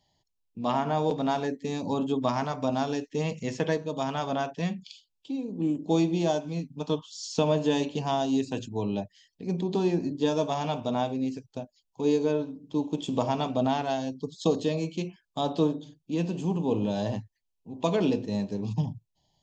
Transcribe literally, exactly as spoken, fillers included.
बहाना वो बना लेते हैं, और जो बहाना बना लेते हैं ऐसा टाइप का बहाना बनाते हैं कि कोई भी आदमी मतलब समझ जाए कि हाँ ये सच बोल रहा है। लेकिन तू तो ये ज्यादा बहाना बना भी नहीं सकता। कोई अगर तू कुछ बहाना बना रहा है तो सोचेंगे कि हाँ तो ये तो झूठ बोल रहा है, वो पकड़ लेते हैं तेरे को।